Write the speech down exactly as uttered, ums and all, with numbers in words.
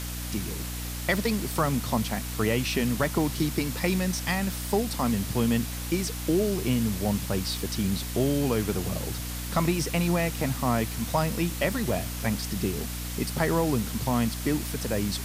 deal. Everything from contract creation, record keeping, payments, and full-time employment is all in one place for teams all over the world. Companies anywhere can hire compliantly everywhere thanks to Deel. It's payroll and compliance built for today's